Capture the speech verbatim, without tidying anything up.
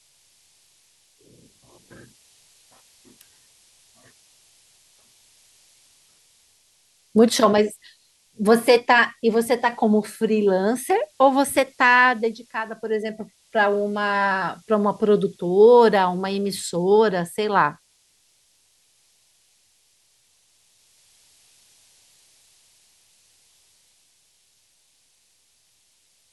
Muito show, mas você tá, e você tá como freelancer ou você tá dedicada, por exemplo, para uma para uma produtora, uma emissora, sei lá.